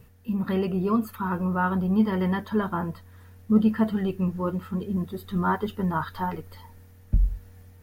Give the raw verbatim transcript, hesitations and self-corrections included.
In Religionsfragen waren die Niederländer tolerant, nur die Katholiken wurden von ihnen systematisch benachteiligt.